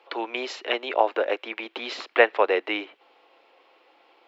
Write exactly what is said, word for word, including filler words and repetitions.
to miss any of the activities planned for that day.